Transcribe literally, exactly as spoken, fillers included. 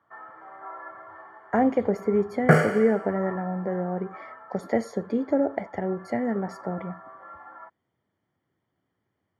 Anche questa edizione seguiva quella della Mondadori, con stesso titolo e traduzione della storia.